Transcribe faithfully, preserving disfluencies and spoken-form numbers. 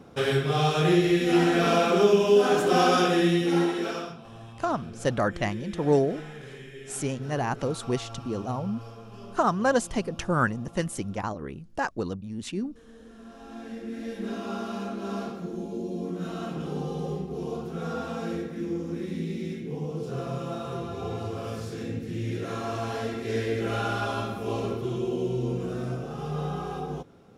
Come, said D'Artagnan to Raoul, seeing that Athos wished to be alone. Come, let us take a turn in the fencing gallery. That will amuse you.